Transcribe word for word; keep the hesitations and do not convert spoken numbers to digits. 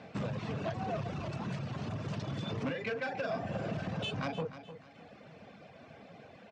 Mereka kata apa?